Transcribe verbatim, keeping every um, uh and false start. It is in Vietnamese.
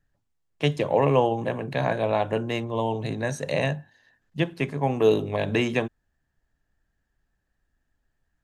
cái chỗ đó luôn để mình có thể gọi là running luôn, thì nó sẽ giúp cho cái con đường mà đi trong